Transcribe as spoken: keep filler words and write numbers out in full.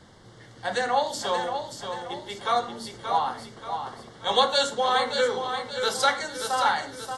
And then also, and then also it becomes wine. And what does wine do? The second sign